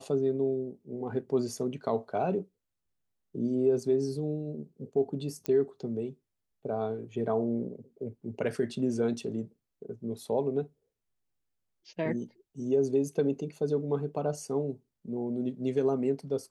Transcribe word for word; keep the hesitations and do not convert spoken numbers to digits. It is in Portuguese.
fazendo uma reposição de calcário e às vezes um, um pouco de esterco também, para gerar um, um, um pré-fertilizante ali no solo, né? Certo. E, e às vezes também tem que fazer alguma reparação no, no nivelamento das